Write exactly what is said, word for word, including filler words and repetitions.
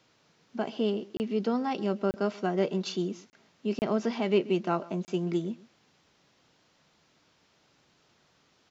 But hey, if you don't like your burger flooded in cheese, you can also have it without and singly.